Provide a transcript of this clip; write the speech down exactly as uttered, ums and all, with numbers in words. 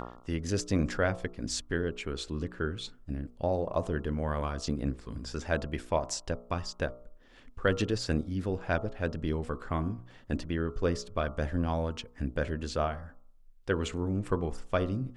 the existing traffic in spirituous liquors and in all other demoralizing influences had to be fought step by step. Prejudice and evil habit had to be overcome and to be replaced by better knowledge and better desire. There was room for both fighting